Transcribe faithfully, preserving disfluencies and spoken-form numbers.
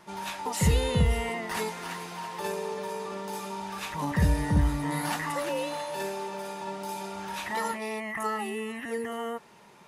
誰かいるの